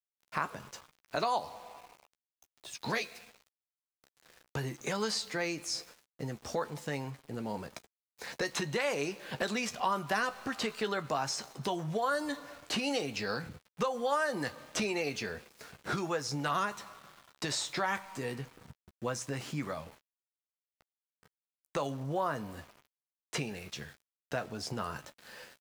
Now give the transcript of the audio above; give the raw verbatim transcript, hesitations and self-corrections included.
happened at all. It's great. But it illustrates an important thing in the moment. That today, at least on that particular bus, the one teenager, the one teenager who was not distracted was the hero. The one teenager that was not